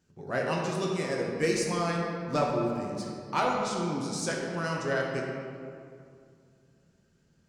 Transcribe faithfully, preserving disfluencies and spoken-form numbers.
But right now, I'm just looking at a baseline level of things. I would assume it was a second round draft pick.